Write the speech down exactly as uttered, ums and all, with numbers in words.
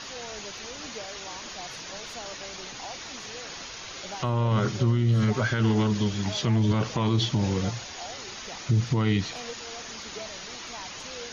for the three-day long festival celebrating all things year. اه دوي هيبقى حلو برضه في السنة الظرف خالص وكويس.